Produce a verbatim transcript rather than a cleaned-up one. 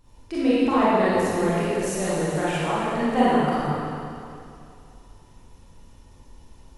Give me five minutes more to get this filled with fresh water, and then I'll come.